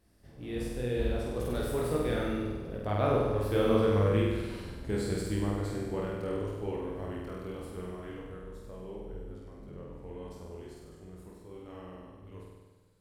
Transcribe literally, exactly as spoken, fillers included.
Y este ha supuesto un esfuerzo que han pagado los ciudadanos de Madrid, que se estima casi en cuarenta euros por habitante de la ciudad de Madrid, lo que ha costado eh, desmantelar los poblados abuelistas. Un esfuerzo de, la, de los